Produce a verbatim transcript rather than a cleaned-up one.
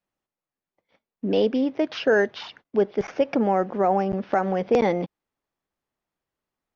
Maybe the church with the sycamore growing from within.